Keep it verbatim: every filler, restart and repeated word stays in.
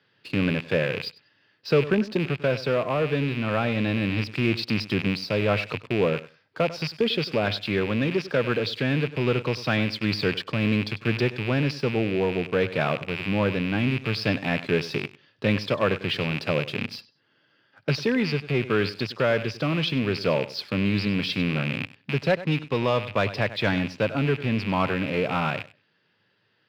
human affairs. So Princeton professor Arvind Narayanan and his PhD student Sayash Kapoor got suspicious last year when they discovered a strand of political science research claiming to predict when a civil war will break out with more than ninety percent accuracy, thanks to artificial intelligence. A series of papers described astonishing results from using machine learning, the technique beloved by tech giants that underpins modern A I.